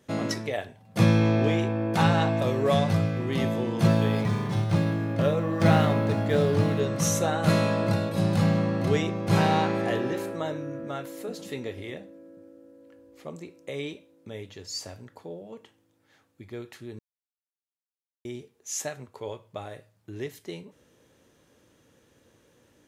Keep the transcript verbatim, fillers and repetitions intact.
Once again. We are a rock revolving around the golden sun. We are, I lift my, my first finger here from the A major seven chord. We go to an A seven chord by lifting